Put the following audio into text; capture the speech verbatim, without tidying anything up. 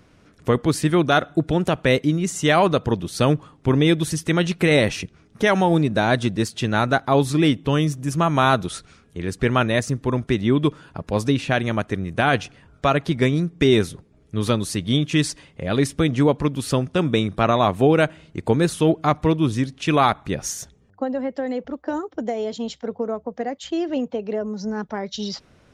Foi possível dar o pontapé inicial da produção por meio do sistema de creche, que é uma unidade destinada aos leitões desmamados. Eles permanecem por um período após deixarem a maternidade para que ganhem peso. Nos anos seguintes, ela expandiu a produção também para a lavoura e começou a produzir tilápias. Quando eu retornei para o campo, daí a gente procurou a cooperativa, integramos na parte de